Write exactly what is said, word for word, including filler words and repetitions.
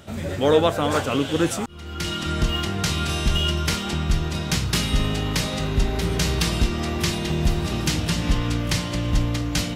বড় বাস আমরা চালু করেছি।